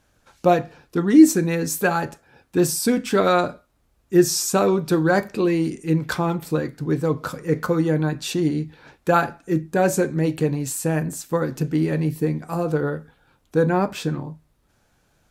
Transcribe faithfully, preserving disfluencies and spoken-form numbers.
But the reason is that this sutra is so directly in conflict with Ekoyanachi that it doesn't make any sense for it to be anything other than optional.